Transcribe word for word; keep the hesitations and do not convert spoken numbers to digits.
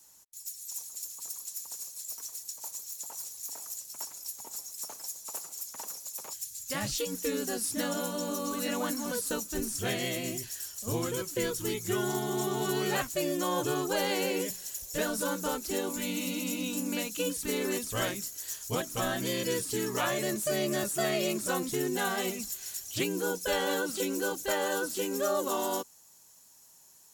Dashing through the snow in a one-horse open sleigh, o'er the fields we go, laughing all the way. Bells on bobtail ring, making spirits bright. What fun it is to ride and sing a sleighing song tonight. Jingle bells, jingle bells, jingle all